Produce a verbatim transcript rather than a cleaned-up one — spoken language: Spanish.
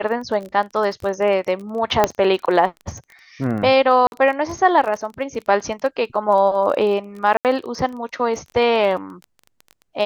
pierden su encanto después de, de muchas películas. Mm. Pero, pero no es esa la razón principal. Siento que como en Marvel usan mucho este...